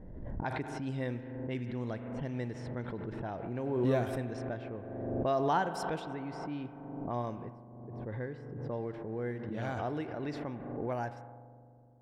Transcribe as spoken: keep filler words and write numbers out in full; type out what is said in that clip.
I could see him maybe doing like ten minutes sprinkled without, you know, we're yeah. within the special. But a lot of specials that you see, um, it's it's rehearsed. It's all word for word. You yeah. know, at, le- at least from what I've